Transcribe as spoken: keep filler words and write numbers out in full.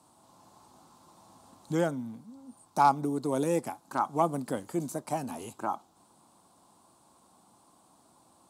เรื่องตามดูตัวเลขอะว่ามันเกิดขึ้นสักแค่ไหนครับ